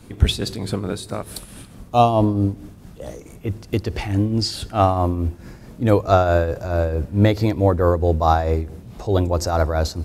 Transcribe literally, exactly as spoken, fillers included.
persisting some of this stuff? Um, it, it depends. Um, you know, uh, uh, making it more durable by pulling what's out of our S M